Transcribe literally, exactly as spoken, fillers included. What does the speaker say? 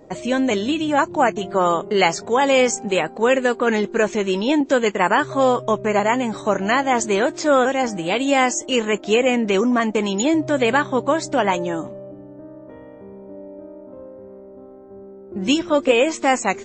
del lirio acuático, las cuales, de acuerdo con el procedimiento de trabajo, operarán en jornadas de ocho horas diarias, y requieren de un mantenimiento de bajo costo al año. Dijo que estas acciones